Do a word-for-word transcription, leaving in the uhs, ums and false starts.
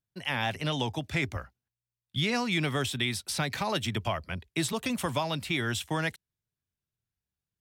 an ad in a local paper. Yale University's psychology department is looking for volunteers for an